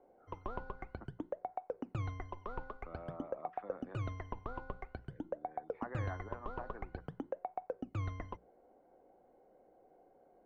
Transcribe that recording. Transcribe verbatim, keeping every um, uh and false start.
ف... ف... الحاجة يعني بقى